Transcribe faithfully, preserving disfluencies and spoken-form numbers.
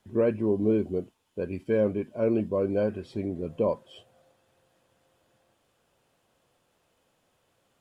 gradual movement that he found it only by noticing the dots.